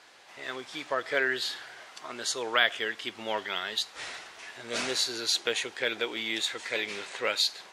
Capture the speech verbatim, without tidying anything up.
And we keep our cutters on this little rack here to keep them organized. And then this is a special cutter that we use for cutting the thrust